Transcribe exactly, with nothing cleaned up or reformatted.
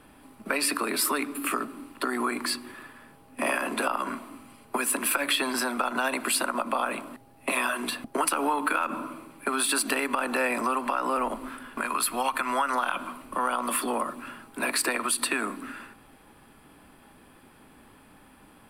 basically asleep for three weeks. And um, with infections in about ninety percent of my body. And once I woke up, it was just day by day, little by little. It was walking one lap around the floor. The next day it was two.